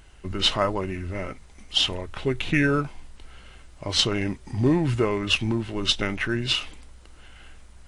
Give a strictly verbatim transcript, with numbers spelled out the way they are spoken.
of this highlighted event. So I'll click here, I'll say move those move list entries,